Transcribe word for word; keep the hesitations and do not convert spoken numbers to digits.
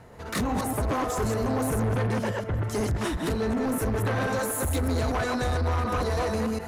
You know what's up, so you know what's ready. Yeah, you know what's ready. Just give me a wine and one for your head.